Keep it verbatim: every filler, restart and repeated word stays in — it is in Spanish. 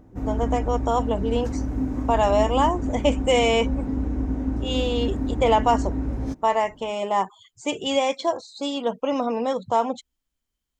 donde tengo todos los links para verlas, este, y, y te la paso para que la... Sí, y de hecho, sí, los primos, a mí me gustaba mucho.